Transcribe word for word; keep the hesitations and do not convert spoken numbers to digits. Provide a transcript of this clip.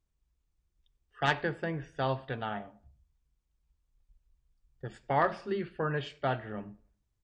Practicing self-denial. The sparsely furnished bedroom